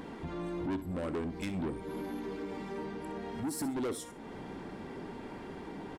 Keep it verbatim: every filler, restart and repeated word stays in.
with modern India. This symbol of